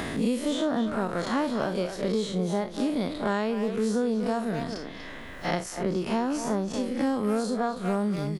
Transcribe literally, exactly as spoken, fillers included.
The official and proper title of the expedition is adjutant by the Brazilian government. Expedição Científica Roosevelt Rondon.